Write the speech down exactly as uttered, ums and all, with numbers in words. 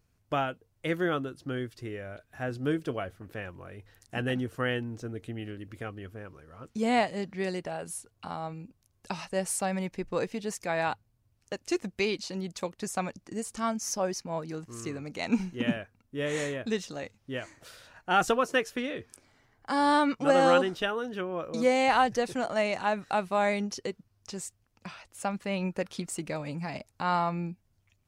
But everyone that's moved here has moved away from family, and then your friends and the community become your family, right? Yeah, it really does. Um, oh, there's so many people. If you just go out to the beach and you talk to someone, this town's so small, you'll mm. see them again. Yeah, yeah, yeah, yeah. Literally. Yeah. Uh, so what's next for you? Um, Another well, running challenge? or, or... Yeah, I definitely. I've, I've owned it. Just oh, it's something that keeps you going, hey. Um,